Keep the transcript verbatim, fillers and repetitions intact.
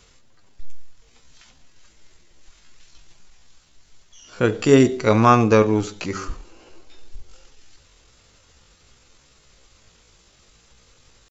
хоккей команда русских.